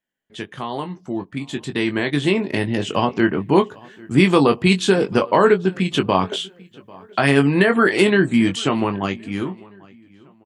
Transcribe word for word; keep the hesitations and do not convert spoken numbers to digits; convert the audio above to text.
A column for Pizza Today magazine and has authored a book, Viva la Pizza, The Art of the Pizza Box. I have never interviewed someone like you.